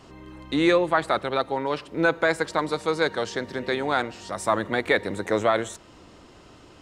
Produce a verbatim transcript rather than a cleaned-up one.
E ele vai estar a trabalhar connosco na peça que estamos a fazer, que é os cento e trinta e um anos. Já sabem como é que é, temos aqueles vários...